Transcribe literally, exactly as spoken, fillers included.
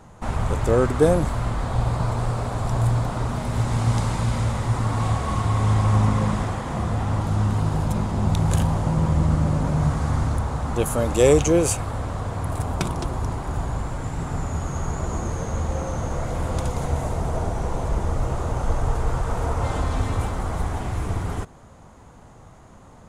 The third bin. Different gauges.